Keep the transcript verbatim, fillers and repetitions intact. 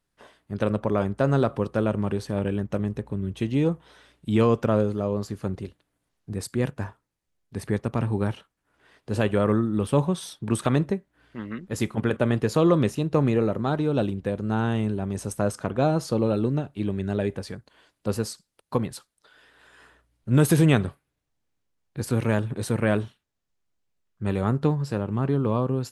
Entrando por la ventana, la puerta del armario se abre lentamente con un chillido y otra vez la voz infantil. Despierta, despierta para jugar. Entonces yo abro los ojos bruscamente, Ujú. así completamente solo, me siento, miro el armario, la linterna en la mesa está descargada, solo la luna ilumina la habitación. Entonces comienzo. No estoy soñando, esto es real, esto es real. Me levanto hacia el armario, lo abro,